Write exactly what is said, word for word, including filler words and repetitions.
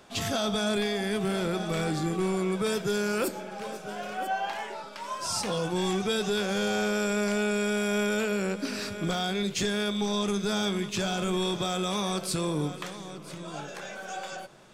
خبریم مجنون بده صابون بده من که مردم کرب و بلاتو